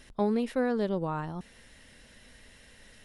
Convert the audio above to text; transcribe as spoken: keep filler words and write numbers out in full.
only for a little while.